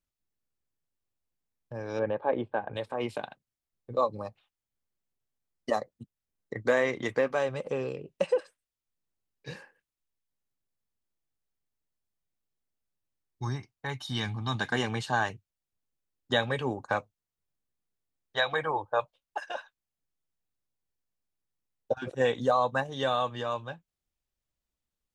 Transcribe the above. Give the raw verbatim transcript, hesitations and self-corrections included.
เออในภาคอีสานในภาคอีสานนึกออกไหมอยากอยากได้อยากได้ใบไหมเอ่ยอุ้ยใกล้เคียงคุณต้นแต่ก็ยังไม่ใช่ยังไม่ถูกครับยังไม่ถูกครับโอเคยอมไหมยอมยอมไหม